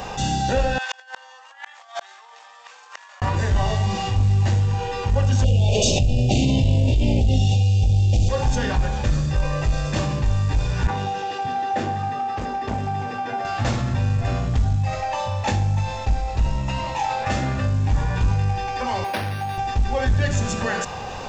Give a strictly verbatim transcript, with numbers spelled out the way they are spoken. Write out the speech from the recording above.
What you say, Alex? What you say, Alex? Come on. Willie Dixon's grand.